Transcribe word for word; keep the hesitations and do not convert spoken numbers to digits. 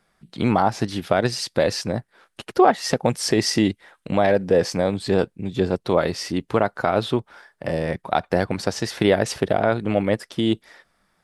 em massa de várias espécies, né? O que que tu acha se acontecesse uma era dessa, né? Nos dias, nos dias atuais, se por acaso eh, a Terra começasse a esfriar, esfriar no momento que